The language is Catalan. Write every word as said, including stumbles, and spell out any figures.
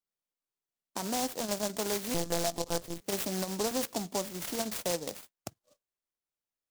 A més, en les antologies de l'època existeixen nombroses composicions seves.